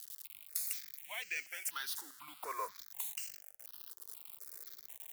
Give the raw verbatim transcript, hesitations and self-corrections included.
Why dem paint my school blue color?